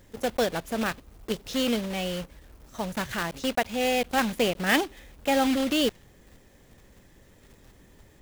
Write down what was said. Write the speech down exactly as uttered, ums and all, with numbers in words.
จะเปิดรับสมัครอีกที่หนึ่งในของสาขาที่ประเทศฝรั่งเศสมั้งแกลองดูดิ